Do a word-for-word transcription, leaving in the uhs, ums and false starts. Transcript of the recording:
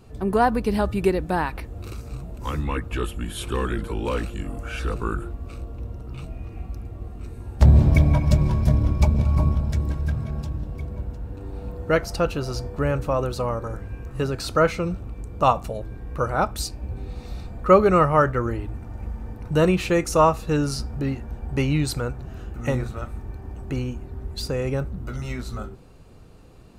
I'm glad we could help you get it back. I might just be starting to like you, Shepard. Rex touches his grandfather's armor. His expression? Thoughtful, perhaps? Krogan are hard to read. Then he shakes off his be bemusement and be say again? Bemusement.